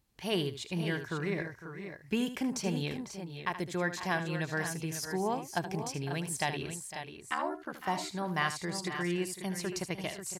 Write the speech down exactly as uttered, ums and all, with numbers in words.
page in your career. Be continued at the Georgetown University School of Continuing Studies. Our professional master's degrees and certificates